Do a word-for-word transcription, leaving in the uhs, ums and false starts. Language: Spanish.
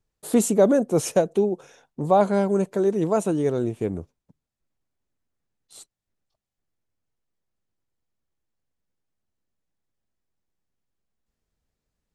físicamente, o sea, tú bajas una escalera y vas a llegar al infierno.